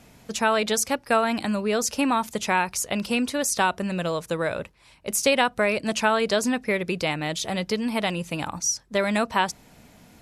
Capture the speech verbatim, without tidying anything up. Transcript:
The trolley just kept going, and the wheels came off the tracks and came to a stop in the middle of the road. It stayed upright, and the trolley doesn't appear to be damaged, and it didn't hit anything else. There were no passengers.